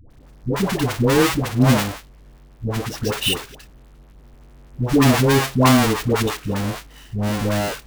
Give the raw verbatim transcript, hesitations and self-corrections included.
Look into the birds of wind while it's got shift. You can reverse one of the public one, one that